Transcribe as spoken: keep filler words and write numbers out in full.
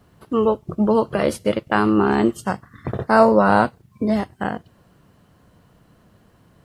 buhok guys diri taman sa Hawak Daat.